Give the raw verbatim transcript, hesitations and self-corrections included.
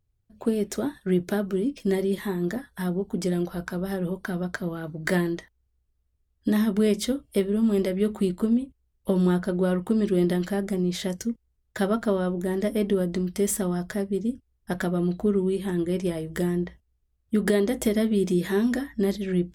kwetwa Republic nari ihanga ahabw'okugira ngu hakaba hariho Kabaka wa Buganda. Nahabwekyo ebiro mwenda by'okwikumi omu mwaka gwa rukumi rwenda nkaaga n'ishatu Kabaka wa Buganda Edward Mutesa wa kabiri akaba mukuru w'ihanga erya Uganda. Uganda terabiire ihanga nari